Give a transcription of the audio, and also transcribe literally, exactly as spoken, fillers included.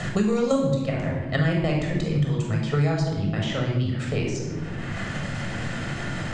We were alone together, and I begged her to indulge my curiosity by showing me her face.